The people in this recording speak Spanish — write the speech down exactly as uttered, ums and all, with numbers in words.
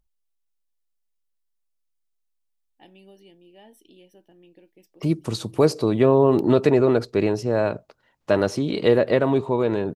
amigos y amigas, y eso también creo que es Sí, por positivo. supuesto. Yo no he tenido una experiencia tan así. Era, era muy joven en-